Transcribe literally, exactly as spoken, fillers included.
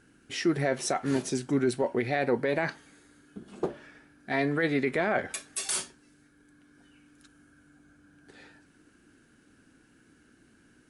Should have something that's as good as what we had or better, and ready to go.